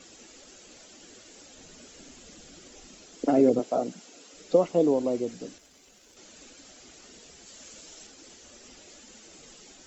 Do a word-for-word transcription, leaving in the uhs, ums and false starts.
ايوه ده فعلا. بس هو حلو والله جدا.